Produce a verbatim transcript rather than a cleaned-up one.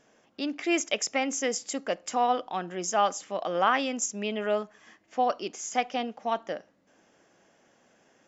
Increased expenses took a toll on results for Alliance Mineral for its second quarter.